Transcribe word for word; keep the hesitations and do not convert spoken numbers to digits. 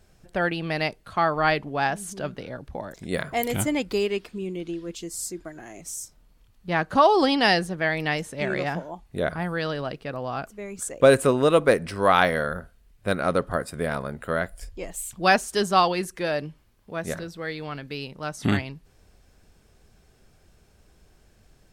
thirty minute car ride west mm-hmm. of the airport. Yeah. And it's okay. in a gated community, which is super nice. Yeah, Ko'olina is a very nice area. Beautiful. Yeah. I really like it a lot. It's very safe. But it's a little bit drier than other parts of the island, correct? Yes. West is always good. West yeah. is where you want to be. Less mm. rain.